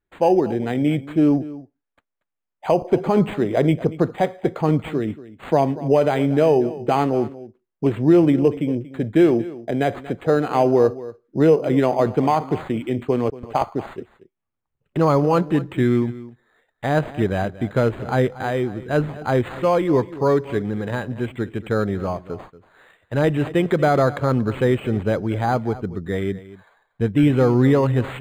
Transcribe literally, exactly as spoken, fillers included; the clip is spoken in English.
forward, and I need to help the country. I need to protect the country from what I know Donald was really looking to do, and that's to turn our real, you know, our democracy into an autocracy. You know, I wanted to ask you that because I, I, as I saw you approaching the Manhattan District Attorney's office, and I just think about our conversations that we have with the brigade, that these are real historic